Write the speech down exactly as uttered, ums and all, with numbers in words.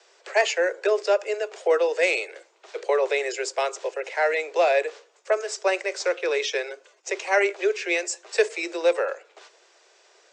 Pressure builds up in the portal vein. The portal vein is responsible for carrying blood from the splanchnic circulation to carry nutrients to feed the liver.